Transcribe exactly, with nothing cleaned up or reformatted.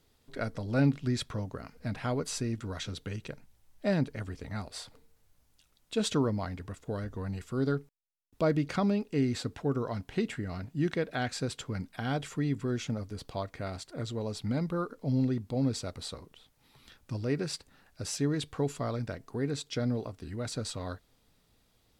at the Lend-Lease program and how it saved Russia's bacon, and everything else. Just a reminder before I go any further, by becoming a supporter on Patreon, you get access to an ad-free version of this podcast as well as member-only bonus episodes. The latest, a series profiling that greatest general of the U S S R,